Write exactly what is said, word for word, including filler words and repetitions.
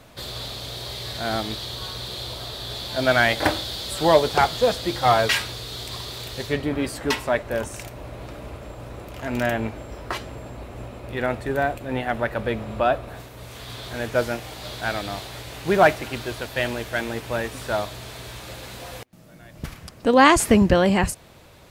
Um, and then I swirl the top just because if you do these scoops like this and then you don't do that, then you have like a big butt and it doesn't, I don't know. We like to keep this a family-friendly place, so. The last thing Billy has